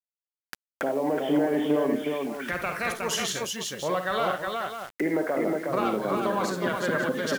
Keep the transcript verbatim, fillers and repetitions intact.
Καλό μεσημέρι σε όλους. Καταρχάς, πώς είσαι? Όλα καλά? Είμαι καλά. Μπράβο, αυτό μας ενδιαφέρει από την